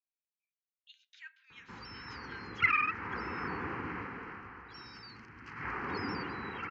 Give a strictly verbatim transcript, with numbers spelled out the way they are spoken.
Il capo mi ha fornito un attimo.